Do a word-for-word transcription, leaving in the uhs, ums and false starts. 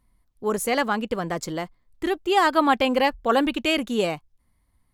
ஒரு சேல வாங்கிட்டு வந்தாச்சுல, திருப்தியே ஆக மாட்டேங்கற, பொலம்பிக்கிட்டே இருக்கியே.